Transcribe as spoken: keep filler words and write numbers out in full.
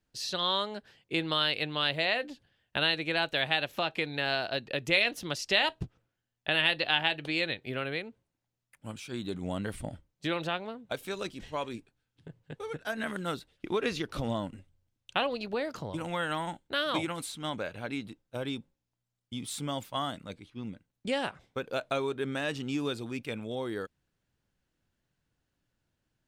song in my in my head, and I had to get out there. I had a fucking uh, a, a dance, my step, and I had to I had to be in it. You know what I mean? Well, I'm sure you did wonderful. Do you know what I'm talking about? I feel like you probably. I never knows. What is your cologne? I don't. You wear cologne. You don't wear it all. No. But you don't smell bad. How do you? How do you? You smell fine, like a human. Yeah. But I, I would imagine you as a weekend warrior.